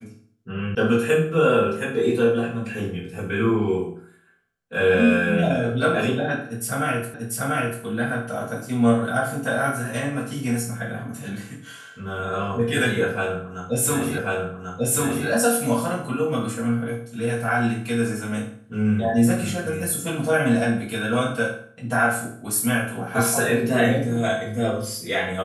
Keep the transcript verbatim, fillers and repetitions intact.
مم. طب بتحب بتحب ايه طيب لأحمد حلمي؟ بتحب له آه أفلام اغاني؟ كلها اتسمعت اتسمعت كلها بتاع تلاتين مرة. عارف انت قاعد زهقان، ما تيجي نسمع حاجة لأحمد حلمي. ما ده اه دي كده حقيقة كده. فعلا، انا بس م- في انا بس م- يعني. للأسف مؤخرا كلهم ما بقوش يعملوا حاجات اللي هي تعلق كده زي زمان. مم. يعني زكي شان ده مم. تحسه فيلم طالع من القلب كده، لو انت انت عارفه وسمعته بص، وحاسس انت انت جواك. انت بص يعني